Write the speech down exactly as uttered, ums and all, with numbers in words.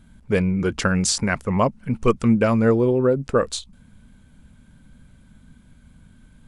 Then the terns snap them up and put them down their little red throats.